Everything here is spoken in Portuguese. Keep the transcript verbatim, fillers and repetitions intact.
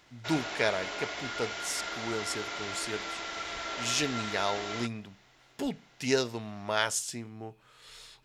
do caralho. Que puta de sequência de concertos. Genial, lindo, puteado máximo.